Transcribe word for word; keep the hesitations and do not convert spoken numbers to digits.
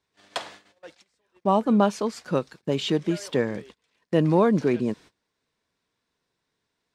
While the mussels cook, they should be stirred. Then more ingredients